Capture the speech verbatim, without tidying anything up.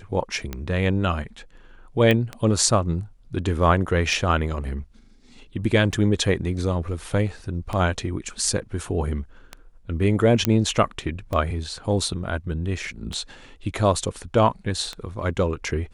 watching day and night, when, on a sudden, the divine grace shining on him, he began to imitate the example of faith and piety which was set before him, and being gradually instructed by his wholesome admonitions, he cast off the darkness of idolatry